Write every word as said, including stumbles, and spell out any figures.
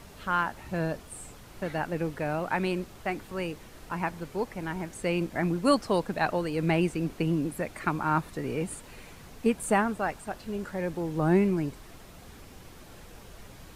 heart hurts for that little girl. I mean, thankfully, I have the book and I have seen, and we will talk about all the amazing things that come after this. It sounds like such an incredible lonely